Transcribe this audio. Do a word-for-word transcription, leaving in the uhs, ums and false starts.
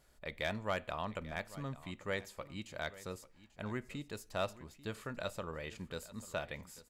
Again, write down the maximum feed rates for each axis and repeat this test with different acceleration distance settings.